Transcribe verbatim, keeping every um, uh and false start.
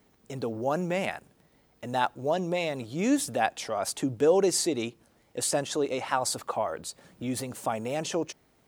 into one man. And that one man used that trust to build a city, essentially a house of cards, using financial